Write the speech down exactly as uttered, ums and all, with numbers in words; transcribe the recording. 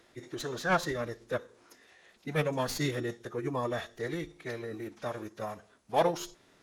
liittyy sellaiseen asiaan, että nimenomaan siihen, että kun Jumala lähtee liikkeelle, niin tarvitaan varusteita.